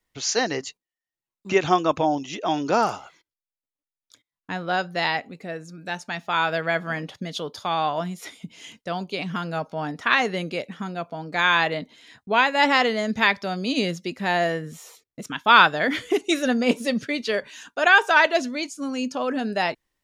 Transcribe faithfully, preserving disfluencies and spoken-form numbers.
percentage get hung up on on God. I love that, because that's my father, Reverend Mitchell Tall. He's don't get hung up on tithing, get hung up on God. And why that had an impact on me is because it's my father. He's an amazing preacher. But also, I just recently told him that